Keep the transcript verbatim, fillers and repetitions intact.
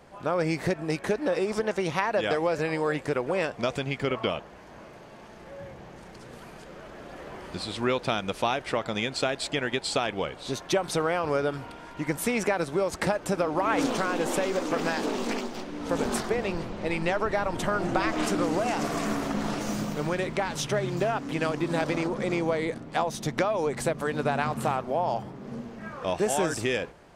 No, he couldn't. He couldn't have, even if he had it, yeah. there wasn't anywhere he could have went. Nothing he could have done. This is real time. The five truck on the inside. Skinner gets sideways. Just jumps around with him. You can see he's got his wheels cut to the right, trying to save it from that, from it spinning, and he never got them turned back to the left. And when it got straightened up, you know, it didn't have any any way else to go except for into that outside wall. A this hard is, hit.